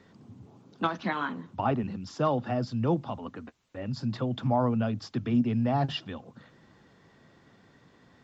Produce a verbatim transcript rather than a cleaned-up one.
North Carolina. Biden himself has no public events until tomorrow night's debate in Nashville.